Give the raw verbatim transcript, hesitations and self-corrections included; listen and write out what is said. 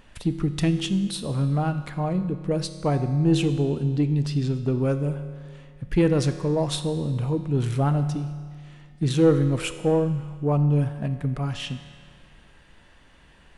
The pretensions of a mankind oppressed by the miserable indignities of the weather appeared as a colossal and hopeless vanity, deserving of scorn, wonder, and compassion.